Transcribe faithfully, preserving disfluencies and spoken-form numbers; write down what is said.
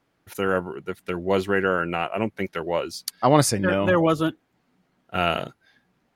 if there ever if there was radar or not. I don't think there was. I want to say there, no. There wasn't. Uh,